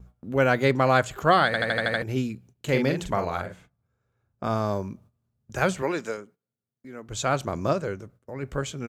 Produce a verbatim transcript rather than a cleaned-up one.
when I gave my life to Christ and he came, came into, into my life, life, um, that was really the, you know, besides my mother, the only person